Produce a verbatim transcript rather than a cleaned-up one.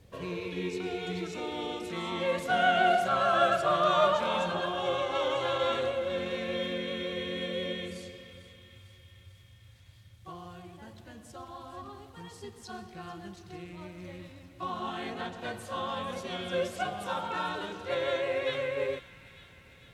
Sits on gallant day. By that bedside sits on gallant day.